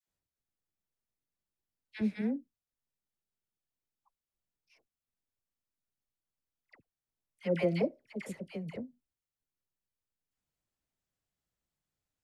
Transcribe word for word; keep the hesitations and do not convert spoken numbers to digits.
Ujú. Depende, ¿de qué serpiente?